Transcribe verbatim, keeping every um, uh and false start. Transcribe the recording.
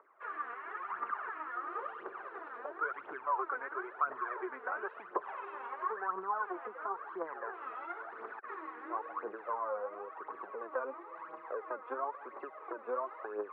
On peut habituellement reconnaître les fans de heavy metal s'ils portent. La couleur noire est essentielle. Non, c'est des gens euh, qui écoutent du metal. Euh, cette violence tout de suite, cette violence, c'est...